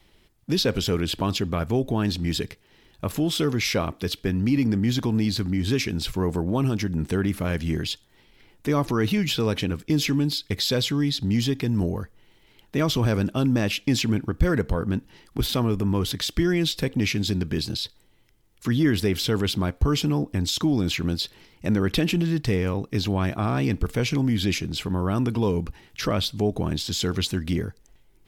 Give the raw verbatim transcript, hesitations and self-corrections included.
This episode is sponsored by Volkwein's Music, a full-service shop that's been meeting the musical needs of musicians for over one hundred thirty-five years. They offer a huge selection of instruments, accessories, music, and more. They also have an unmatched instrument repair department with some of the most experienced technicians in the business. For years, they've serviced my personal and school instruments, and their attention to detail is why I and professional musicians from around the globe trust Volkwein's to service their gear.